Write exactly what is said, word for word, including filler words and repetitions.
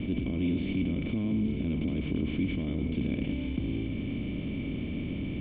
audience dot com and apply for a free trial today.